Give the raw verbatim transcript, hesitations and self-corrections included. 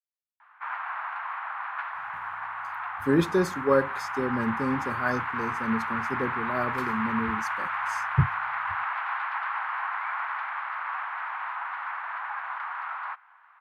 Frijster's work still maintains a high place and is considered reliable in many respects.